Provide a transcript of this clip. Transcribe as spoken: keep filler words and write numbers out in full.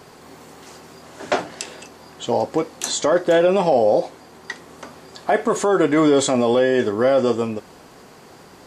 So I'll put start that in the hole. I prefer to do this on the lathe rather than the